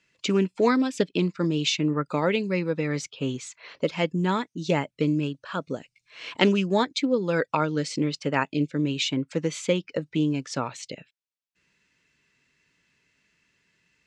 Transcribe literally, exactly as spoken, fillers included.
to inform us of information regarding Ray Rivera's case that had not yet been made public, and we want to alert our listeners to that information for the sake of being exhaustive.